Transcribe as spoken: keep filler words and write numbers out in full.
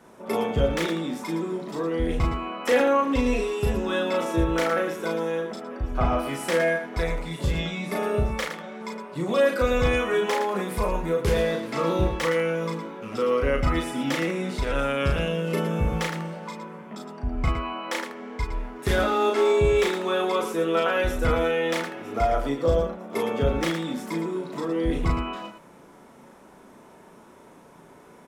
On your knees to pray. Tell me when was the nice time? Have you said thank you, Jesus? You wake up every morning from your bed, no prayer, Lord appreciation. Tell me when was the last time life you got on your knees to pray?